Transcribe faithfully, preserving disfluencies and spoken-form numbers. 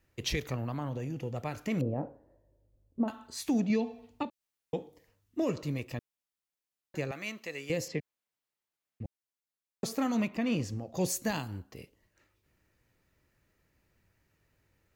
e cercano una mano d'aiuto da parte mia, ma studio appunto molti meccanismi alla mente degli esseri umani. Uno strano meccanismo costante